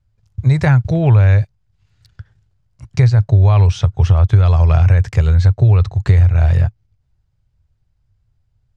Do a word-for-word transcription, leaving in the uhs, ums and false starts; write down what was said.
niitähän kuulee kesäkuun alussa, kun saa työlaulaja retkellä, niin sä kuulet, kun kehrää ja